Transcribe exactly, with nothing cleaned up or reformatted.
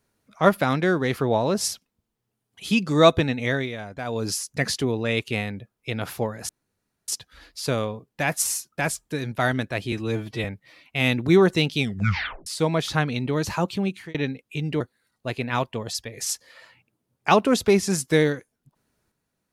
our founder, Rafer Wallace, he grew up in an area that was next to a lake and in a forest. So that's that's the environment that he lived in. And we were thinking, so much time indoors, how can we create an indoor, like an outdoor space? Outdoor spaces, they're